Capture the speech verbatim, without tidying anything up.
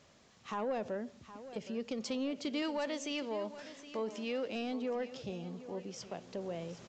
However, if you continue to do what is evil, both you and your king will be swept away.